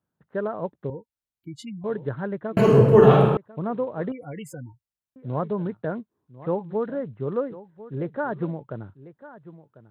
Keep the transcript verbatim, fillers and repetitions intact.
ᱪᱟᱞᱟᱜ ᱚᱠᱛᱚ ᱠᱤᱪᱷᱤ ᱦᱚᱲ ᱡᱟᱦᱟᱸ ᱞᱮᱠᱟ ᱠᱚ ᱨᱚᱯᱚᱲᱟ ᱚᱱᱟ ᱫᱚ ᱟᱹᱰᱤ ᱟᱹᱲᱤᱥᱟᱱᱟ। ᱱᱚᱣᱟ ᱫᱚ ᱢᱤᱫᱴᱟᱝ ᱪᱚᱠᱵᱳर्ड ᱨᱮ ᱡᱚᱞᱚᱭ ᱞᱮᱠᱟ ᱟᱸᱡᱚᱢᱚᱜ ᱠᱟᱱᱟ।